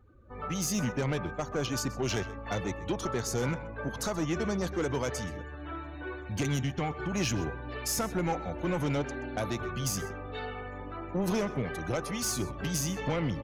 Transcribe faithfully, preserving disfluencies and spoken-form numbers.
Busy lui permet de partager ses projets avec d'autres personnes pour travailler de manière collaborative. Gagnez du temps tous les jours, simplement en prenant vos notes avec Busy. Ouvrez un compte gratuit sur busy point me.